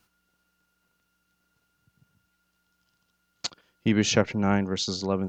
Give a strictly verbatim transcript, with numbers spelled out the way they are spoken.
Hebrews chapter nine, verses eleven